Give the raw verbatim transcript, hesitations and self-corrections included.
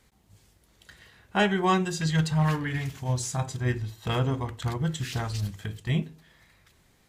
Hi everyone, this is your tarot reading for Saturday the third of October two thousand fifteen.